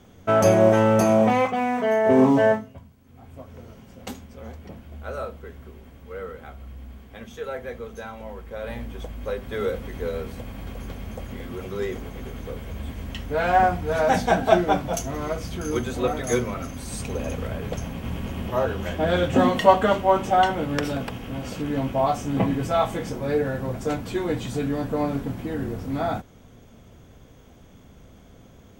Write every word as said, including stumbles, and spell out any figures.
I thought it was pretty cool, whatever it happened. And if shit like that goes down while we're cutting, just play through it because you wouldn't believe if you did focus. Yeah, that's true. Oh, that's true. We'll just lift a good one and sled it right in. Harder, man. I had a drone fuck up one time and we were in that, in that studio in Boston and he goes, I'll fix it later. I go, it's on two inch. He said, you weren't going to the computer. He goes, I'm not.